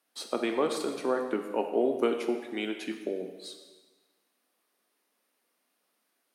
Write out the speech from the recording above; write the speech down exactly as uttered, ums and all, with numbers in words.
are the most interactive of all virtual community forums.